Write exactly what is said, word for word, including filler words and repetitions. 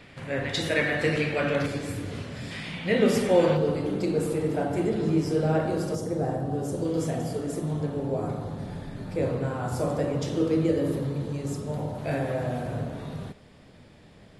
necessariamente il linguaggio artistico. Nello sfondo di tutti questi ritratti dell'isola io sto scrivendo Il secondo sesso di Simone de Beauvoir, che è una sorta di enciclopedia del femminismo eh,